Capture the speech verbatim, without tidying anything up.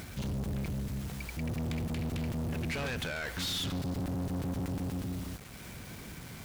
and giant axe.